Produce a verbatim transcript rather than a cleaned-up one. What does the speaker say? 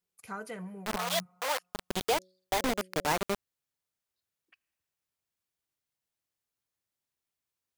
调整目光。